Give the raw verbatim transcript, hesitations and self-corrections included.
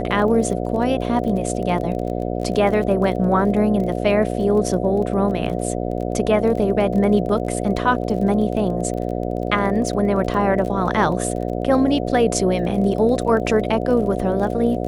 hours of quiet happiness together. Together they went wandering in the fair fields of old romance. Together they read many books and talked of many things. And, when they were tired of all else, Kilmeny played to him, and the old orchard echoed with her lovely,